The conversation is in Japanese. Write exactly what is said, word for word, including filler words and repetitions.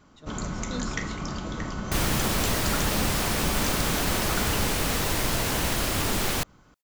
ちょっとスピンしてしまう。